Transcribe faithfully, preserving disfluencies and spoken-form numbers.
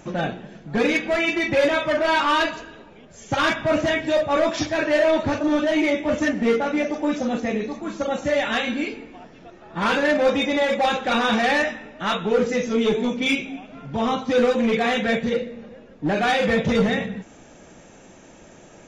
होता है। गरीब को ये भी देना पड़ रहा है। आज साठ परसेंट जो परोक्ष कर दे रहे हो खत्म हो जाएंगे, एक परसेंट देता भी है तो कोई समस्या नहीं। तो कुछ समस्याएं आएंगी। आदरणीय मोदी जी ने एक बात कहा है, आप गौर से सुनिए, क्योंकि बहुत से लोग निगाहें बैठे लगाए बैठे हैं।